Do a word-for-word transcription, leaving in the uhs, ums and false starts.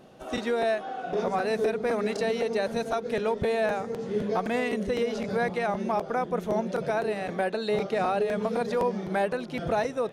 जो है हमारे सिर पे होनी चाहिए, जैसे सब खेलों पे है। हमें इनसे यही शिकवा है कि हम अपना परफॉर्म तो कर रहे हैं, मेडल लेके आ रहे हैं, मगर जो मेडल की प्राइज़ होती